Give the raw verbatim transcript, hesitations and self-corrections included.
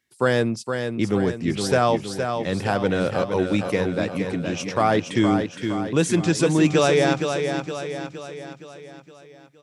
friends, friends, even friends, with yourself, yourself and having a, a, a weekend that you can just try to listen to some Legal A F.